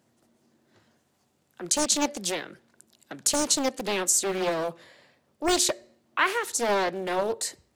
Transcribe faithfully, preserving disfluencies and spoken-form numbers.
I'm teaching at the gym. I'm teaching at the dance studio, which I have to note,